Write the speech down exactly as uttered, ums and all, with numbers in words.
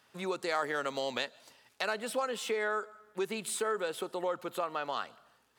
you what they are here in a moment. And I just want to share with each service what the Lord puts on my mind.